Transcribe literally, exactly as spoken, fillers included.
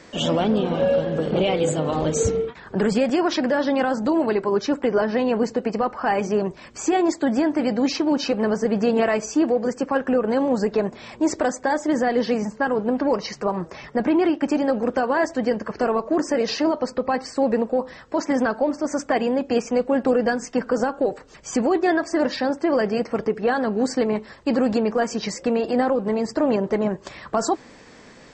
желание как бы реализовалось. Друзья девушек даже не раздумывали, получив предложение выступить в Абхазии. Все они студенты ведущего учебного заведения России в области фольклорной музыки. Неспроста связали жизнь с народным творчеством. Например, Екатерина Гуртовая, студентка второго курса, решила поступать в Собинку после знакомства со старинной песенной культурой донских казаков. Сегодня она в совершенстве владеет фортепиано, гуслями и другими классическими и народными инструментами.